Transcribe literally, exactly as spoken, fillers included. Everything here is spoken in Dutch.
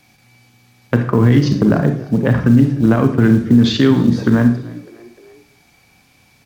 Het cohesiebeleid moet echter niet louter een financieel instrument zijn.